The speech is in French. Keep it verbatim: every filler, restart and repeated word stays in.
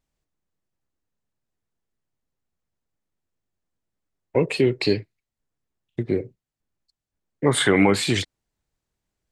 Ok, ok, ok. Parce que moi aussi, je